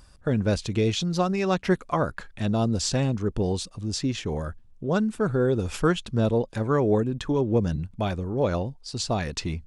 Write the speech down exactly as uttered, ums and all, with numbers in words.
her investigations on the electric arc and on the sand ripples of the seashore won for her the first medal ever awarded to a woman by the Royal Society.